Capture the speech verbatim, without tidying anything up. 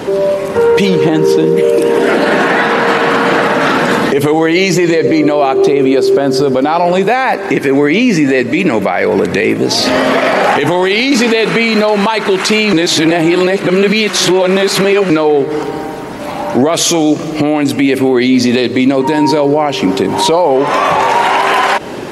P. Henson. If it were easy, there'd be no Octavia Spencer. But not only that, if it were easy, there'd be no Viola Davis. If it were easy, there'd be no Michael T. No Russell Hornsby. If it were easy, there'd be no Denzel Washington. So